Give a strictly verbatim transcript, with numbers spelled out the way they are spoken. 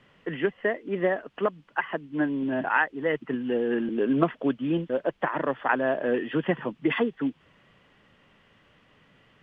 الجثة إذا طلب أحد من عائلات المفقودين التعرف على جثثهم، بحيث